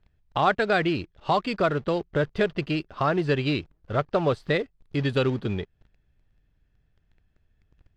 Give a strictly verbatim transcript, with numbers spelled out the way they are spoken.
ఆటగాడి hockey కర్రతో ప్రత్యర్థికి హాని జరిగి రక్తం వస్తే ఇది జరుగుతుంది.